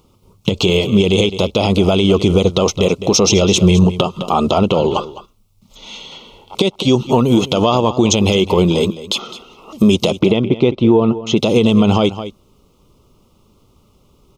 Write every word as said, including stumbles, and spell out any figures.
Tekee mieli heittää tähänkin väliin jokin vertaus derkkusosialismiin, mutta antaa nyt olla. Ketju on yhtä vahva kuin sen heikoin lenkki. Mitä pidempi ketju on, sitä enemmän haittaa.